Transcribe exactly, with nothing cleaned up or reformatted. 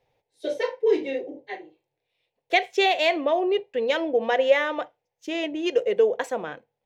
so sappo e joyi ut ari kerce en mawnitto ñalngu Mariama ceeniiɗo e dow asaman